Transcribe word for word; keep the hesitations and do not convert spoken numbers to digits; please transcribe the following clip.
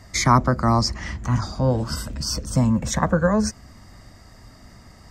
Shopper Girls, that whole thing. Shopper Girls